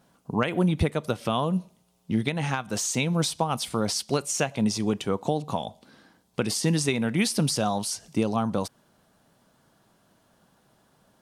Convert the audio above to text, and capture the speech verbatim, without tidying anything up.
Right when you pick up the phone, you're going to have the same response for a split second as you would to a cold call. But as soon as they introduce themselves, the alarm bell